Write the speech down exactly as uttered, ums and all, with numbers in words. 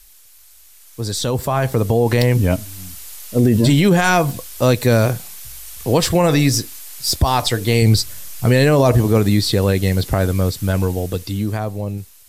was it SoFi for the bowl game? Yeah. Allegiant. Do you have like a which one of these spots or games? I mean, I know a lot of people go to the U C L A game as probably the most memorable, but do you have one